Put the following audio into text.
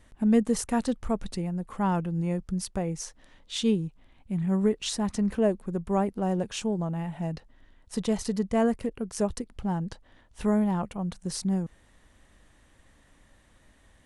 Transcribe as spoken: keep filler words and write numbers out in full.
Amid the scattered property and the crowd in the open space, she, in her rich satin cloak with a bright lilac shawl on her head, suggested a delicate exotic plant thrown out onto the snow.